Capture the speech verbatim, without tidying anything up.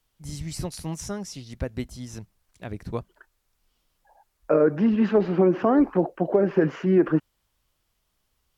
dix-huit cent soixante-cinq, si je dis pas de bêtises, avec toi. Euh, dix-huit cent soixante-cinq, pour, pourquoi celle-ci est précise?